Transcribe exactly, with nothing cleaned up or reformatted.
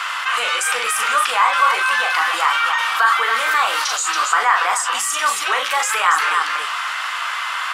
G se decidió que algo debía cambiar. Bajo el lema Hechos, no palabras, hicieron huelgas de hambre.